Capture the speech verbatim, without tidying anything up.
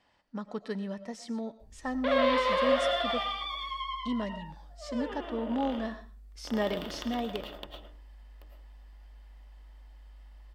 まことに私も三年の自然足で、今にも死ぬかと思うが、死なれもしないで。